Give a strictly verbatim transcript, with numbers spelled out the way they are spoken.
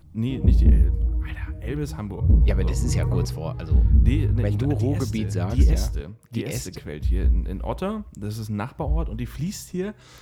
Nee, nicht die Elbe. Alter, Elbe ist Hamburg. Ja, aber das ist ja kurz vor, also die, ne, wenn du Ruhrgebiet Äste, sagst. Die Äste, ja. die, die Äste, Äste quält hier in, in Otter, das ist ein Nachbarort und die fließt hier